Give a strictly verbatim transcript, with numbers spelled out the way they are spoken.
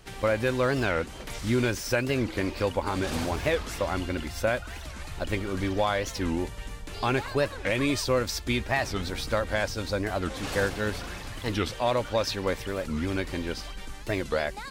But I did learn that Yuna's sending can kill Bahamut in one hit, so I'm going to be set. I think it would be wise to unequip any sort of speed passives or start passives on your other two characters and just auto plus your way through it, and Yuna can just bring it back.